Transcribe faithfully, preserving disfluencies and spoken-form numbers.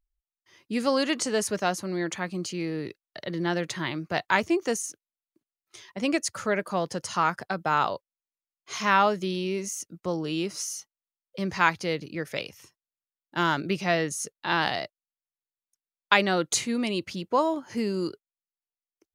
You've alluded to this with us when we were talking to you at another time, but I think this, I think it's critical to talk about how these beliefs impacted your faith. Um, because uh, I know too many people who